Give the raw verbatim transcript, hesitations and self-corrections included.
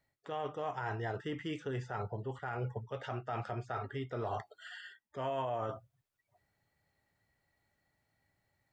ก็ก็อ่านอย่างที่พี่เคยสั่งผมทุกครั้งผมก็ทำตามคำสั่งพี่ตลอดก็